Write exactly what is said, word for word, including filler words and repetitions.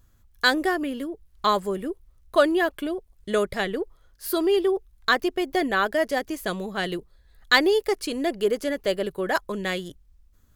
అంగామీలు, ఆవోలు, కొన్యాక్లు, లోఠాలు, సుమీలు అతిపెద్ద నాగా జాతి సమూహాలు, అనేక చిన్న గిరిజన తెగలు కూడా ఉన్నాయి.